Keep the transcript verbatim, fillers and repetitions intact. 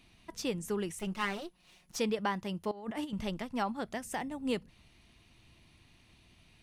phát triển du lịch sinh thái. Trên địa bàn thành phố đã hình thành các nhóm hợp tác xã nông nghiệp